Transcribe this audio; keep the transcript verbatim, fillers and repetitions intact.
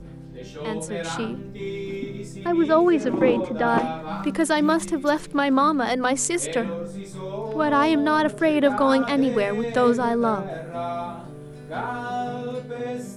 answered she. I was always afraid to die, because I must have left my mamma and my sister. But I am not afraid of going anywhere with those I love.